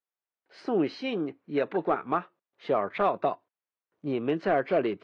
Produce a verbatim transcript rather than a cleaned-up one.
送信也不管吗？小赵道：你们在这里